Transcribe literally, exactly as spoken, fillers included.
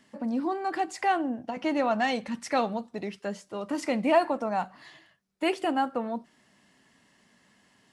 やっぱ日本の価値観だけではない価値観を持ってる人たちと確かに出会うことができたなと思って。